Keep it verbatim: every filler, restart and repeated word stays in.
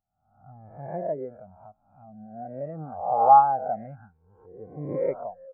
ให้ใจเย็นก่อนครับมันไม่ได้หมายความว่าจะไม่หายหรือที่ไปก่อน